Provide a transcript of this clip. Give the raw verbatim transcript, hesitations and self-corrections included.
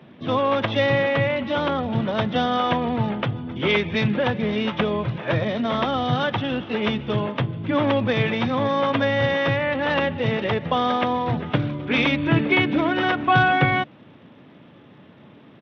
सोचे जाऊं न जाऊं ये जिंदगी जो है नाचती तो क्यों बेड़ियों में है तेरे पाँव प्रीत की धुन पर